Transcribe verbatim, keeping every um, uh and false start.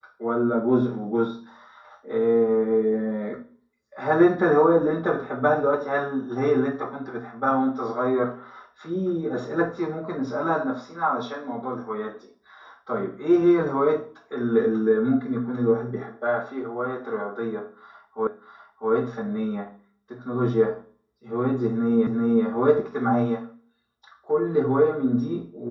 ولا جزء وجزء؟ إيه، هل انت الهواية اللي انت بتحبها دلوقتي هل هي اللي انت كنت بتحبها وانت صغير؟ في اسئلة كتير ممكن نسألها لنفسنا علشان موضوع الهوايات دي. طيب ايه هي الهوايات اللي اللي ممكن يكون الواحد بيحبها؟ في هوايات رياضية، هوايات فنية، تكنولوجيا، هوايات ذهنية، هوايات اجتماعية. كل هواية من دي